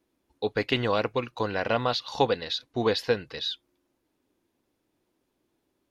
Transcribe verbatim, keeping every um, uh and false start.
O pequeño árbol con las ramas jóvenes, pubescentes.